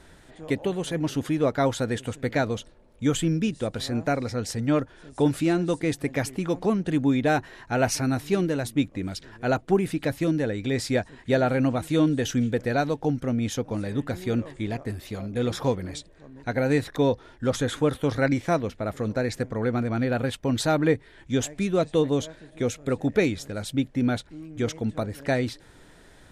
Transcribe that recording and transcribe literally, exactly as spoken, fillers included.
que todos hemos sufrido a causa de estos pecados, y os invito a presentarlas al Señor confiando que este castigo contribuirá a la sanación de las víctimas, a la purificación de la Iglesia y a la renovación de su inveterado compromiso con la educación y la atención de los jóvenes. Agradezco los esfuerzos realizados para afrontar este problema de manera responsable y os pido a todos que os preocupéis de las víctimas y os compadezcáis